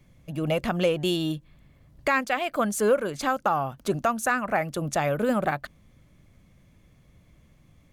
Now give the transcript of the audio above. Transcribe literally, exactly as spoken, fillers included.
อยู่ในทำเลดีการจะให้คนซื้อหรือเช่าต่อจึงต้องสร้างแรงจูงใจเรื่องราคา